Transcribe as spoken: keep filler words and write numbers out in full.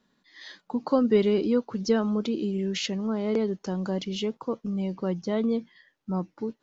kuko mbere yo kujya muri iri rushanwa yari yadutangarije ko intego ajyanye Maputo